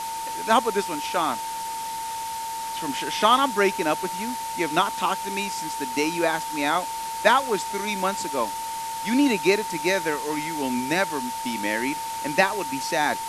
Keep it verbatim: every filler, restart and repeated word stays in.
How about this one, Sean? It's from Sean, I'm breaking up with you. You have not talked to me since the day you asked me out. That was three months ago. You need to get it together or you will never be married, and that would be sad.